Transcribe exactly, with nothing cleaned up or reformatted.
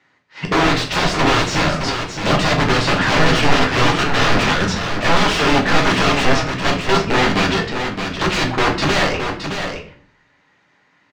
It works just the way it sounds. We'll talk a bit about how much you want to pay for car insurance, and we'll show you coverage options that fit your budget. What's your quote today?